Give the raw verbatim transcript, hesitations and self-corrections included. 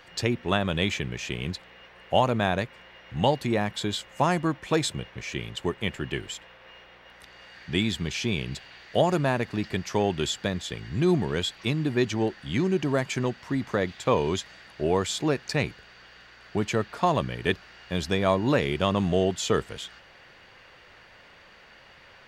tape lamination machines, automatic, multi-axis fiber placement machines were introduced. These machines automatically controlled dispensing numerous individual unidirectional prepreg tows or slit tape, which are collimated as they are laid on a mold surface.